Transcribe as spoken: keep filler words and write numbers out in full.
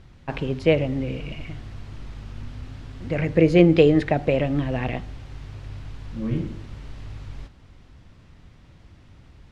Aquests eren de, de representants cap eren a d'ara. Oui.